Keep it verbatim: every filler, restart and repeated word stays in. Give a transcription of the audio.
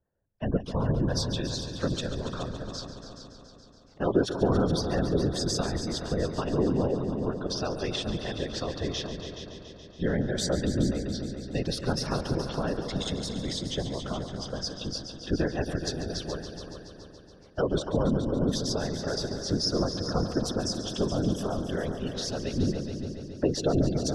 and the following messages from general conference. Elders quorums and relief societies play a vital role in the work of salvation and exaltation. During their Sunday meetings, they discuss how to apply the teachings of recent general conference messages to their efforts in this work. Elders Quorum and Relief Society presidents select a conference message to learn from during each Sunday meeting, based on the